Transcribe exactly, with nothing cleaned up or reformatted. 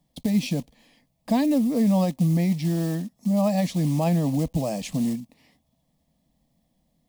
spaceship. Kind of, you know, like major, well, actually minor whiplash when you're